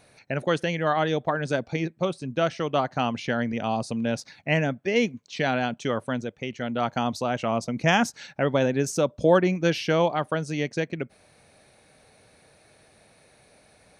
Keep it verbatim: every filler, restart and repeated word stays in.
And, of course, thank you to our audio partners at post industrial dot com sharing the awesomeness. And a big shout-out to our friends at patreon dot com slash awesomecast. Everybody that is supporting the show, our friends, the executive